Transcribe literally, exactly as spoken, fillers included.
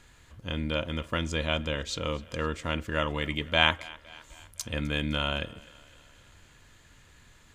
and uh, and the friends they had there. So they were trying to figure out a way to get back, and then uh,